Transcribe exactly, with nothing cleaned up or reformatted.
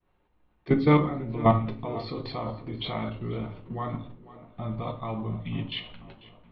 Tito and Blunt also talk the child with one other album each.